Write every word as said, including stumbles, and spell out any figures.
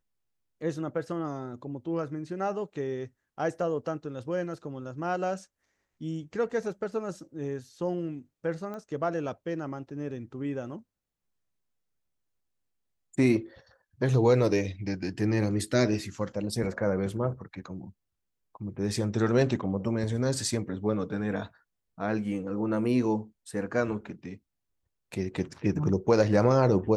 Es una persona, como tú has mencionado, que ha estado tanto en las buenas como en las malas. Y creo que esas personas eh, son personas que vale la pena mantener en tu vida, ¿no? Sí, es lo bueno de, de, de tener amistades y fortalecerlas cada vez más, porque como, como te decía anteriormente, y como tú mencionaste, siempre es bueno tener a, a alguien, algún amigo cercano que te que, que, que lo puedas llamar o